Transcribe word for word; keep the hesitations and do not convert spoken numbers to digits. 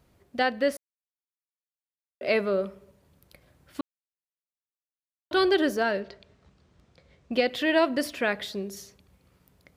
that this ever. On the result, get rid of distractions.